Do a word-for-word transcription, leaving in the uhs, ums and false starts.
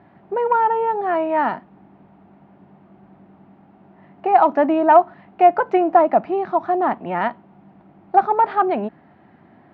ไม่ว่าได้ยังไงอ่ะแกออกจะดีแล้วแกก็จริงใจกับพี่เขาขนาดเนี้ยแล้วเขามาทำอย่างนี้